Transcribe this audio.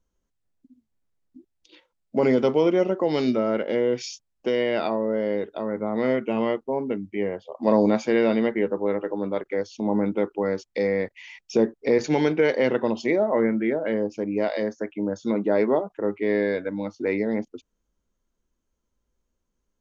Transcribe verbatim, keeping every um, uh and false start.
Bueno, yo te podría recomendar, este, a ver, a ver, dame, dame ver por dónde empiezo. Bueno, una serie de anime que yo te podría recomendar que es sumamente, pues, eh, se- es sumamente eh, reconocida hoy en día, eh, sería este Kimetsu no Yaiba, creo que Demon Slayer en específico.